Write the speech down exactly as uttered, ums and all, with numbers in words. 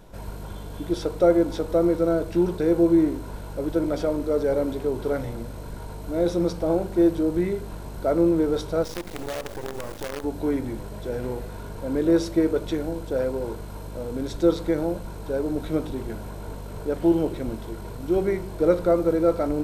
क्योंकि सत्ता के सत्ता में इतना चूर थे, वो भी अभी तक नशा उनका जयराम जी का उतरा नहीं है। मैं समझता हूँ कि जो भी कानून व्यवस्था से खिलवाड़ करेगा, चाहे वो कोई भी हो, चाहे वो एम एल एज़ के बच्चे हों, चाहे वो मिनिस्टर्स के हों, चाहे वो मुख्यमंत्री के हों या पूर्व मुख्यमंत्री के, जो भी गलत काम करेगा कानून